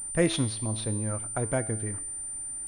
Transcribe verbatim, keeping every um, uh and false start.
Patience, Monseigneur, I beg of you.